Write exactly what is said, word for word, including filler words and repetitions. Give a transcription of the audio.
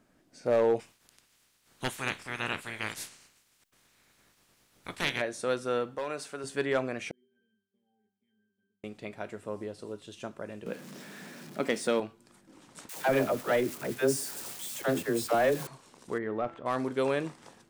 So, hopefully that cleared that up for you guys. Okay guys, so as a bonus for this video, I'm going to show you tank hydrophobia, so let's just jump right into it. Okay, so having it upright like this, just turn to your side, where your left arm would go in.